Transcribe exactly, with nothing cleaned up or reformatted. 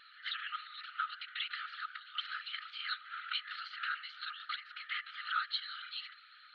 Crveno more navodi britanska pomorska agencija. Pet do sedamnaest ukrajinske dece vraćeno od njih.